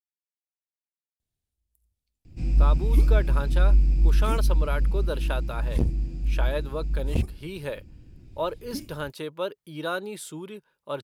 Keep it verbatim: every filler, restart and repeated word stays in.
ताबूत का ढांचा कुषाण सम्राट को दर्शाता है, शायद वह कनिष्क ही है, और इस ढांचे पर ईरानी सूर्य और